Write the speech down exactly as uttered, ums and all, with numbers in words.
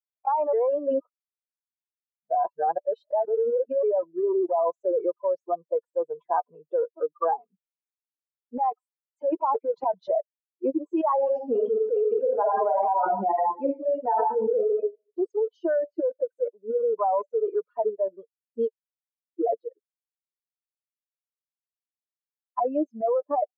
Finally, restaurant fish started your area really well so that your porcelain fix doesn't trap any dirt or grime. Next, tape off your tub chip. You can see I use painting tape because that's what I have on hand. You can use masking tape. Just make sure to affix it really well so that your putty doesn't seep the edges. I use Millicut